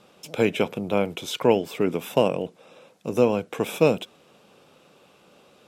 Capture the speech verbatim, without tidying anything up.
Page up and down to scroll through the file, although I prefer to